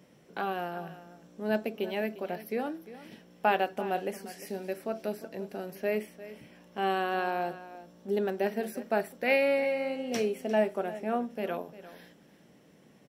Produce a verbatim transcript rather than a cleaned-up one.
a una pequeña decoración para tomarle su sesión de fotos. Entonces uh, le mandé a hacer su pastel, le hice la decoración, pero